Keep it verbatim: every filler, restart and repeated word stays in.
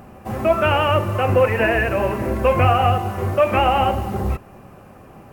Tocad, tamborileros, tocad, tocad.